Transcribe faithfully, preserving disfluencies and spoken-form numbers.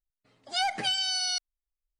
Yippee!